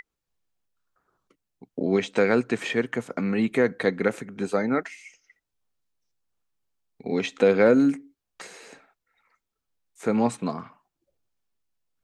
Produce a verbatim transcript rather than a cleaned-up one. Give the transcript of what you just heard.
واشتغلت في شركة في أمريكا كجرافيك ديزاينر. واشتغلت في مصنع.